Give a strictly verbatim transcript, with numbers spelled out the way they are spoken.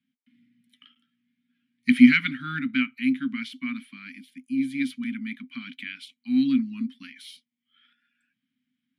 If you haven't heard about Anchor by Spotify, it's the easiest way to make a podcast all in one place.